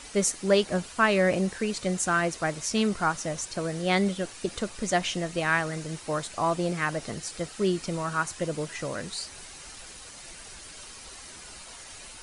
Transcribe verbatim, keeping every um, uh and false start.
This lake of fire increased in size by the same process, till in the end it took possession of the island and forced all the inhabitants to flee to more hospitable shores.